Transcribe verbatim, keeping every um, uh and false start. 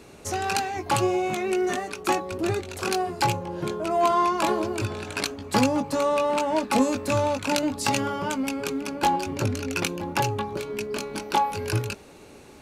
Ça qui n'était plus très loin, tout en, tout en contient mon